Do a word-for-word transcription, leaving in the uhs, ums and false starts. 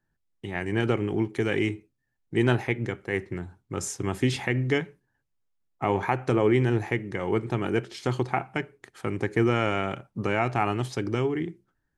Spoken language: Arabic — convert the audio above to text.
يعني نقدر نقول كده ايه، لينا الحجة بتاعتنا، بس مفيش حجة. او حتى لو لينا الحجة وانت ما قدرتش تاخد حقك، فانت كده ضيعت على نفسك دوري،